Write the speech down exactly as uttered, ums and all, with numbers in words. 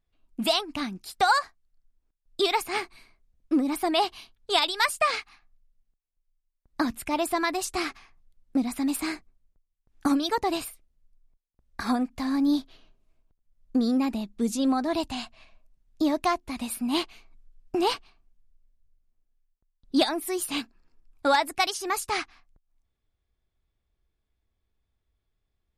全巻祈祷。ゆらさん、村雨、やりました。お疲れ様でした、村雨さん。お見事です。本当に、みんなで無事戻れて、よかったですね。ね。四推薦、お預かりしました。